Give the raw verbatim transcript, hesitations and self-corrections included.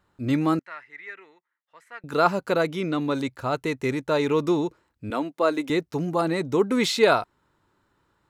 ನಿಮ್ಮಂಥ ಹಿರಿಯರು ಹೊಸ ಗ್ರಾಹಕರಾಗಿ ನಮ್ಮಲ್ಲಿ ಖಾತೆ ತೆರೀತಾ ಇರೋದು ನಮ್ ಪಾಲಿಗೆ ತುಂಬಾನೇ ದೊಡ್ಡ್ ವಿಷ್ಯ!